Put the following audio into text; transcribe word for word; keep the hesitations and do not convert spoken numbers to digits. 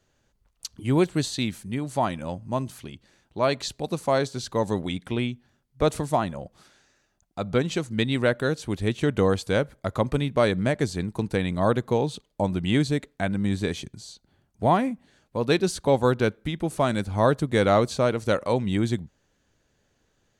You would receive new vinyl monthly, like Spotify's Discover Weekly, but for vinyl. A bunch of mini records would hit your doorstep, accompanied by a magazine containing articles on the music and the musicians. Why? Well, they discovered that people find it hard to get outside of their own music.